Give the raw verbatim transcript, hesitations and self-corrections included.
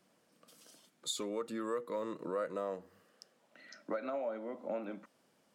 So what do you work on right now? Right now I work on imp-